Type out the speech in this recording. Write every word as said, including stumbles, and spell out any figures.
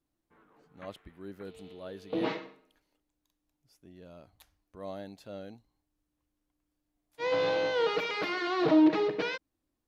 Nice big reverbs and delays again. It's the uh, Brian tone.